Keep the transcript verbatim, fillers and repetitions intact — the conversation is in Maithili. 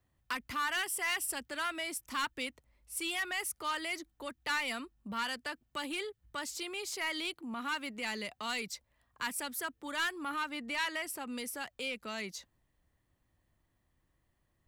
अठारह सए सत्रह मे स्थापित C M S college Kottayam भारतक पहिल पश्चिमी शैलीक महाविद्यालय अछि आ सबसँ पुरान महाविद्यालय सबमे सँ एक अछि।